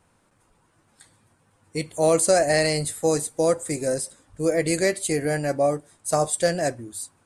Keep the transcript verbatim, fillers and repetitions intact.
It also arranges for sports figures to educate children about substance abuse.